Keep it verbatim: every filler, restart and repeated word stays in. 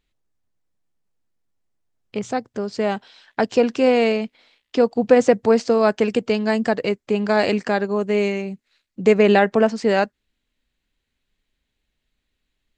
Exacto, o sea, aquel que, que ocupe ese puesto, aquel que tenga, encar- eh, tenga el cargo de, de velar por la sociedad,